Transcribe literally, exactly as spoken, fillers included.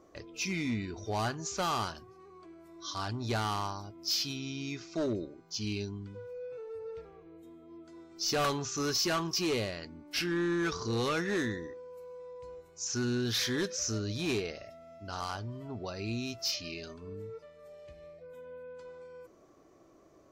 聚还散，寒鸦栖复惊。相思相见知何日？此时此夜难为情。